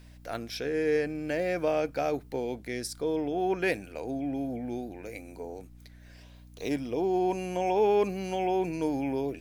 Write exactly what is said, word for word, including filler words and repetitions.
Tanscheneva kaupokesko luulen luuluulengo. Te luun luun luun luun